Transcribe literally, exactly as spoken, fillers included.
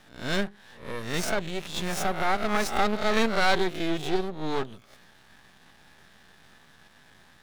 Né? É, nem sabia que tinha essa data, mas está no calendário aqui, o dia do gordo.